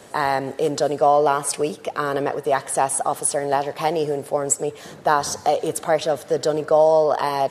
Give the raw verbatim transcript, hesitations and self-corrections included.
um, in Donegal last week, and I met with the access officer in Letterkenny, who informs me that uh, it's part of the Donegal uh,